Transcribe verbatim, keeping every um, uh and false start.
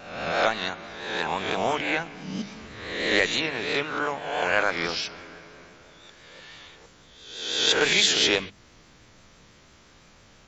España, en memoria, y allí en el templo orar a Dios. Es preciso siempre